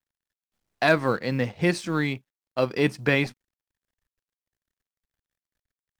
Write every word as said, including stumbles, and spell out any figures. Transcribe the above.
ever in the history of its baseball.